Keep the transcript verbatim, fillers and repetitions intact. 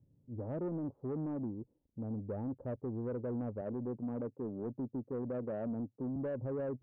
ಯಾರೋ ನಂಗೆ ಫೋನ್ ಮಾಡಿ ನನ್ನ ಬ್ಯಾಂಕ್ ಖಾತೆ ವಿವರಗಳನ್ನ ವ್ಯಾಲಿಡೇಟ್ ಮಾಡೋಕ್ಕೆ ಒ ಟಿ ಪಿ ಕೇಳಿದಾಗ ನಂಗೆ ತುಂಬ ಭಯ ಆಯಿತು.